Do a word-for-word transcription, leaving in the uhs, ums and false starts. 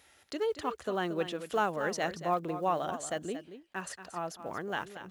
"Do they talk the language of flowers at Bogley Wollah, Sedley?" asked Osborne, laughing.